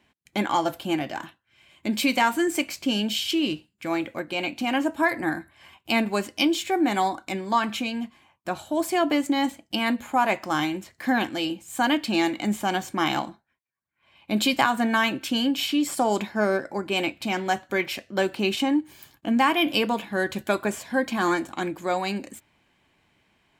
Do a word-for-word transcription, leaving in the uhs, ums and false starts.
in all of Canada. In two thousand sixteen, she joined Organic Tan as a partner and was instrumental in launching the wholesale business and product lines, currently Sunnitan and Sunnismile. In two thousand nineteen, she sold her Organic Tan Lethbridge location, and that enabled her to focus her talents on growing